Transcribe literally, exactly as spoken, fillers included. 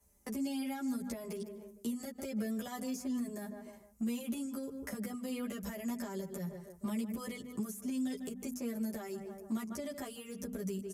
പതിനേഴാം നൂറ്റാണ്ടിൽ ഇന്നത്തെ ബംഗ്ലാദേശിൽ നിന്ന് മേഡിംഗു ഖഗംബയുടെ ഭരണകാലത്ത് മണിപ്പൂരിൽ മുസ്ലിങ്ങൾ എത്തിച്ചേർന്നതായി മറ്റൊരു കൈയെഴുത്തു പ്രതി